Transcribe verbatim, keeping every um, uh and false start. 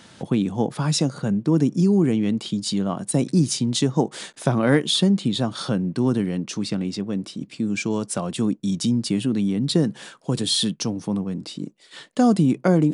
会以后发现很多的医务人员提及了，在疫情之后，反而身体上很多的人出现了一些问题，譬如说早就已经结束的炎症，或者是中风的问题。到底二零